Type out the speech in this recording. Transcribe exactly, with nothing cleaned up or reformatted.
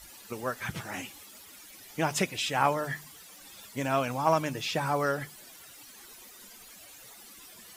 the work, I pray. You know, I take a shower, you know, and while I'm in the shower,